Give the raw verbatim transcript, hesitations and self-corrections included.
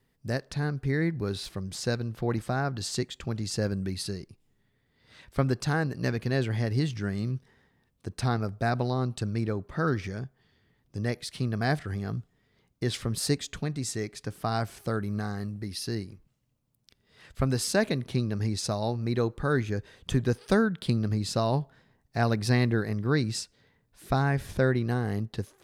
That time period was from seven forty-five to six twenty-seven B C. From the time that Nebuchadnezzar had his dream, the time of Babylon to Medo-Persia, the next kingdom after him, is from six twenty-six to five thirty-nine B C. From the second kingdom he saw, Medo-Persia, to the third kingdom he saw, Alexander and Greece, five thirty-nine to